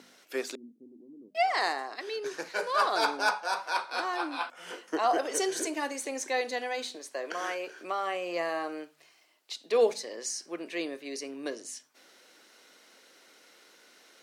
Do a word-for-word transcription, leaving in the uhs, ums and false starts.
fiercely independent woman? Or? Yeah, I mean, come on. um, oh, it's interesting how these things go in generations, though. My my um, daughters wouldn't dream of using ms.